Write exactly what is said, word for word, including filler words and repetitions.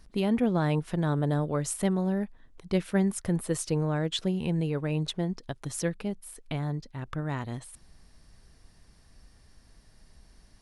The underlying phenomena were similar, the difference consisting largely in the arrangement of the circuits and apparatus.